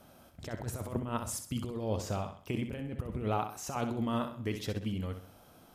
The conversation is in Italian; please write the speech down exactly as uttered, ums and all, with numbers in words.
che ha questa forma spigolosa che riprende proprio la sagoma del Cervino.